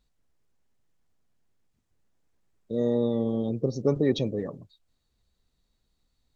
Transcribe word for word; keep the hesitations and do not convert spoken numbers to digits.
Eh, entre setenta y ochenta, digamos.